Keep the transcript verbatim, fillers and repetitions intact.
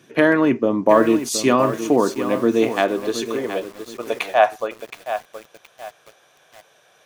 apparently bombarded Sion Fort whenever they had a disagreement with the Catholic.